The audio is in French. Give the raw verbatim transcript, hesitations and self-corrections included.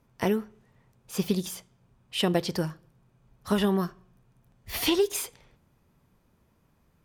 Allô? C'est Félix. Je suis en bas de chez toi. Rejoins-moi. Félix?